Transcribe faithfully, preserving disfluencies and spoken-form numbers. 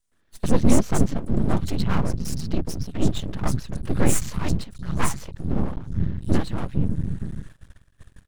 The new sunset and the lofty towers and steeples of ancient Oxford, the great site of classic law, matter of you.